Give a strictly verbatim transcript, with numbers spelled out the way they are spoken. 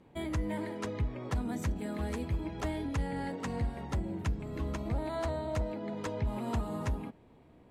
Kama sijawahi kupenda.